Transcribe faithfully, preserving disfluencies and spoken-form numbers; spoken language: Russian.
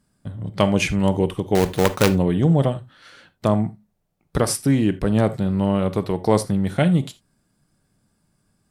Там очень много вот какого-то локального юмора. Там простые, понятные, но от этого классные механики.